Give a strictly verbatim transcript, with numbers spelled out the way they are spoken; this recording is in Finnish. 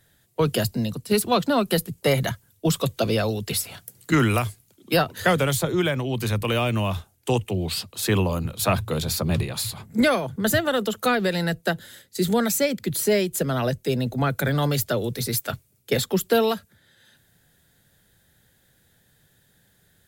oikeasti, niin kuin, siis voiko ne oikeasti tehdä uskottavia uutisia? Kyllä. Ja käytännössä Ylen uutiset oli ainoa totuus silloin sähköisessä mediassa. Joo, mä sen verran tuossa kaivelin, että siis vuonna seitsemänkymmentäseitsemän alettiin niin kuin Maikkarin omista uutisista keskustella.